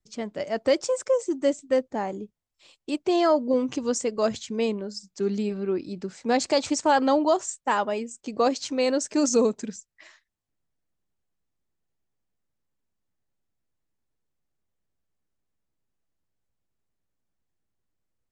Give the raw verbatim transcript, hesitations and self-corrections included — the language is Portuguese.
Tinha até, até tinha esquecido desse detalhe. E tem algum que você goste menos do livro e do filme? Acho que é difícil falar não gostar, mas que goste menos que os outros.